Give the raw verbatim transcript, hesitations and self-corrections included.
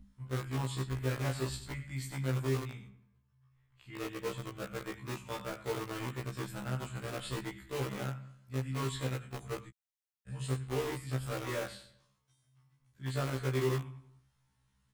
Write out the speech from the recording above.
Μπερδιώσε την καρδιά σε σπίτι στη Μελβούρνη. Κύριε λιγόσε το πέντε κρούσματα κορονοϊού και τέσσερις θανάτους κατέλαψε η Βικτόρια για δηλώσεις κατά του υποχρεωτικού σε πόλεις της Αυστραλίας. Τρεις άνδρες κατηγορούν